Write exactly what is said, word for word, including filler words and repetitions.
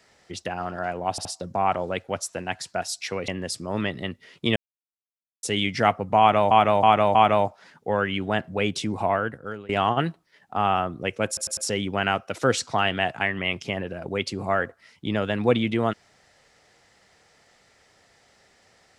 down, or I lost a bottle. Like, what's the next best choice in this moment? And, you know, say you drop a bottle, bottle, bottle, bottle, or you went way too hard early on. Um, like let's, let's say you went out the first climb at Ironman Canada way too hard, you know, then what do you do on